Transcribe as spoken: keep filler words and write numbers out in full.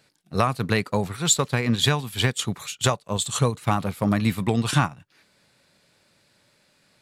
Later bleek overigens dat hij in dezelfde verzetsgroep zat als de grootvader van mijn lieve blonde gade.